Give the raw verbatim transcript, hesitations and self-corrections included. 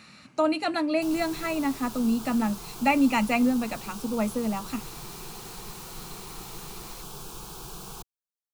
ตอนนี้กำลังเร่งเรื่องให้นะคะ ตรงนี้กำลังได้มีการแจ้งเรื่องไปกับทางซูเปอร์ไวเซอร์แล้วค่ะ